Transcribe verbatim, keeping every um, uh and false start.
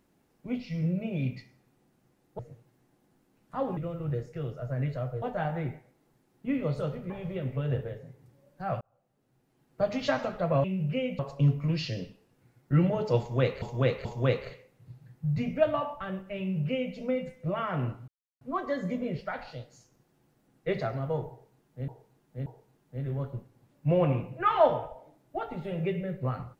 which you need. How will you don't know the skills as an H R person? What are they? You yourself, if you even employ the person. How? Patricia talked about engage inclusion, remote of work, of work, of work. Develop an engagement plan, not just giving instructions. H R, Mabo, then they working morning. No! What is your engagement plan?